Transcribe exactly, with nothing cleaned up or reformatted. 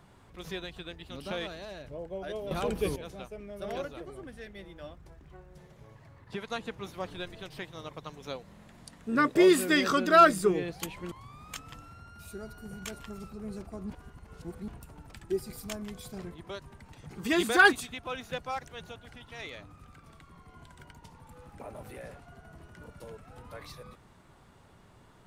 Plus jeden siedemdziesiąt sześć. No dawaj, e. Go, go, go, następne Zamorki to co będziemy mieli, no. dziewiętnaście plus dwa, siedemdziesiąt sześć na napad na muzeum. Na pizdę ich od razu! W środku widać prawdopodobnie zakładnik. Jest ich co najmniej cztery. Wjeżdżać! Police Department, co tu się dzieje? Panowie, no to tak średnio.